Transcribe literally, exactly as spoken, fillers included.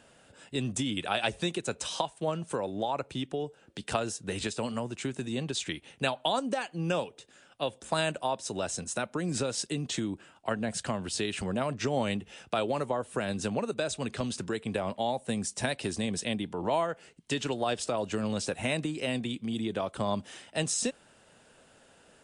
Indeed. I, I think it's a tough one for a lot of people because they just don't know the truth of the industry. Now, on that note of planned obsolescence, that brings us into our next conversation. We're now joined by one of our friends and one of the best when it comes to breaking down all things tech. His name is Andy Baryer, digital lifestyle journalist at handy andy media dot com. And since